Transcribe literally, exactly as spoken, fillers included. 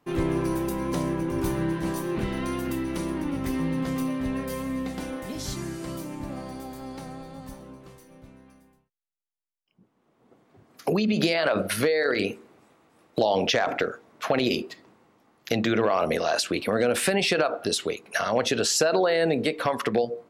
We began a very long chapter, twenty-eight, in Deuteronomy last week, and we're going to finish it up this week. Now, I want you to settle in and get comfortable.